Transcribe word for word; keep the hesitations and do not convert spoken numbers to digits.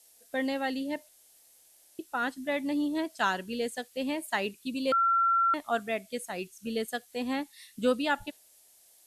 पड़ने वाली है। पांच ब्रेड नहीं है, चार भी ले सकते हैं, साइड की भी ले सकते हैं और ब्रेड के साइड्स भी ले सकते हैं, जो भी आपके